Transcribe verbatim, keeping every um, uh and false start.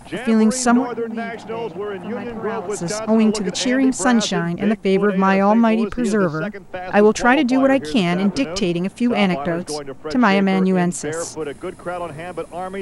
feeling somewhat paralysis owing to the cheering sunshine and the favor of my almighty preserver, I will try to do what I can in dictating a few anecdotes to my amanuensis.